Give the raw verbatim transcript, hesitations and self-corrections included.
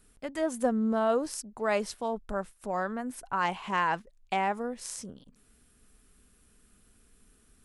It is the most graceful performance I have ever seen.